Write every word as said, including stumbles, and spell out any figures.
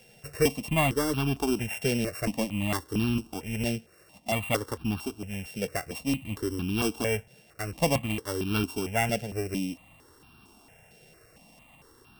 So tomorrow guys, I will probably be streaming at some point in the afternoon or evening. I also have a couple more quick reviews to look at this week, including a Miyoko, and probably a local roundup of the